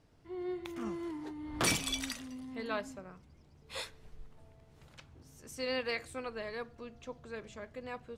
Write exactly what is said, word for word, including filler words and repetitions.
Helal sana. Senin reaksiyona da hele. Bu çok güzel bir şarkı. Ne yapıyorsun?